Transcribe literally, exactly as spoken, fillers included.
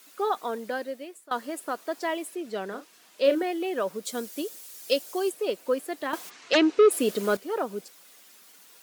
ଙ୍କ ଅଣ୍ଡରରେ ଶହେ ସତଚାଳିଶ ଜଣ ଏମ୍ଏଲ୍ଏ ରହୁଛନ୍ତି। ଏକୋଇଶ ଏକୋଇଶଟା ଏମ୍ପି ସିଟ୍ ମଧ୍ୟ ରହୁଛି।